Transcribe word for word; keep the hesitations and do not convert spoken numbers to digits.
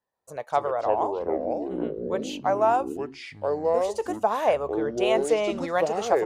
a cover at all, at all. Mm-hmm. which I love. Which I love. It was just a good vibe. Like, we were dancing, we rented the shuffle